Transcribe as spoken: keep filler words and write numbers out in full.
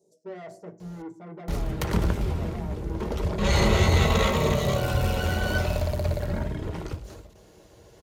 Spostati, fai da là.